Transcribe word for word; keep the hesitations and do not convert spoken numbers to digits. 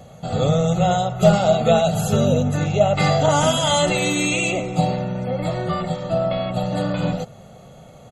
Kenapa gak setiap hari